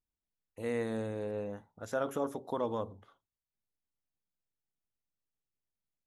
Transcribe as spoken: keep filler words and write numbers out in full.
إيه أسألك سؤال في الكورة برضه.